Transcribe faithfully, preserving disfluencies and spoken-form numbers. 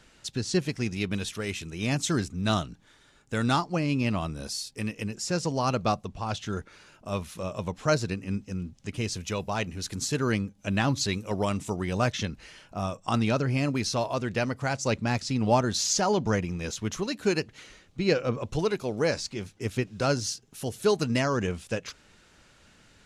specifically the administration? The answer is none. They're not weighing in on this, and, and it says a lot about the posture of uh, of a president in, in the case of Joe Biden, who's considering announcing a run for re-election. Uh, on the other hand, we saw other Democrats like Maxine Waters celebrating this, which really could be a, a political risk if, if it does fulfill the narrative that